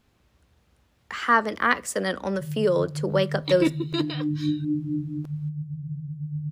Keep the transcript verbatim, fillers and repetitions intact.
have an accident on the field to wake up those